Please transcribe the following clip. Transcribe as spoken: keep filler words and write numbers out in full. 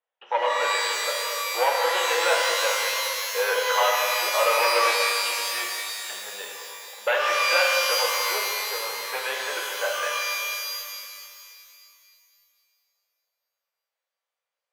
falan da veriyorlar. Bu hafta da şey vermişlermiş. E, Kans'ı, arabaların ikinci filmini. Bence güzel bir film, hatırlıyor musun? İzlemeye gidelim mi senle?